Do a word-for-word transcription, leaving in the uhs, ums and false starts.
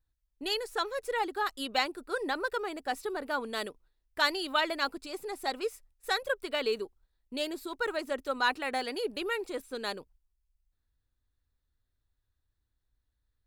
నేను సంవత్సరాలుగా ఈ బ్యాంకుకు నమ్మకమైన కస్టమర్గా ఉన్నాను, కానీ ఇవాళ్ళ నాకు చేసిన సర్వీస్ సంతృప్తిగా లేదు. నేను సూపర్వైజర్తో మాట్లాడాలని డిమాండ్ చేస్తున్నాను!